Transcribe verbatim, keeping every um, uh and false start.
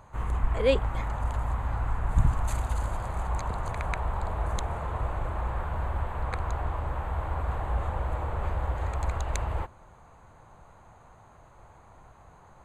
अरे